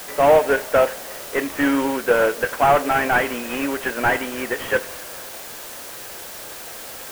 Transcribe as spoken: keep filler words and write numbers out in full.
all of this stuff into the, the Cloud nine I D E, which is an I D E that ships